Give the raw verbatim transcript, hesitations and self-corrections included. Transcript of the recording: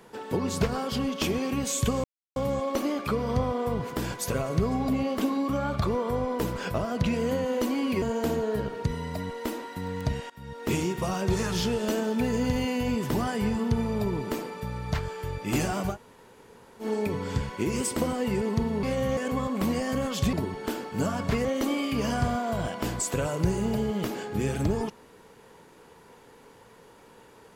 Пусть даже через сто веков страну не дураков, а гениев. И поверженный в бою я возьму и спою в первом дне рождения на пение страны верну.